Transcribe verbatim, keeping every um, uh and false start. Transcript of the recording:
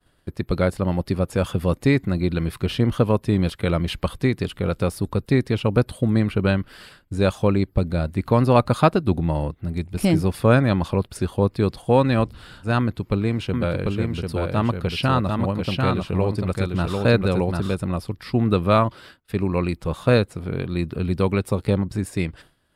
ותיפגע אצלם המוטיבציה החברתית, נגיד למפגשים חברתיים, יש כאלה משפחתית, יש כאלה תעסוקתית, יש הרבה תחומים שבהם זה יכול להיפגע. דיכאון זו רק אחת הדוגמאות, נגיד בסכיזופרניה, מחלות פסיכוטיות כרוניות, זה המטופלים שבצורתם הקשה, אנחנו רואים אותם כאלה שלא רוצים לצאת מהחדר, לא רוצים בעצם לעשות שום דבר, אפילו לא להתרחץ ולדאוג לצורכיהם הבסיסיים.